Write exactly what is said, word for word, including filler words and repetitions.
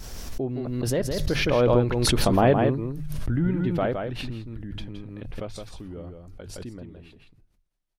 Um Selbstbestäubung zu vermeiden, blühen die weiblichen Blüten etwas früher als die männlichen.